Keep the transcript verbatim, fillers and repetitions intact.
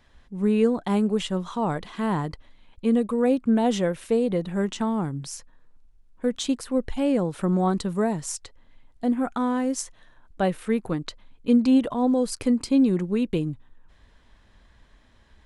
Real anguish of heart had, in a great measure, faded her charms. Her cheeks were pale from want of rest, and her eyes, by frequent, indeed almost continued weeping,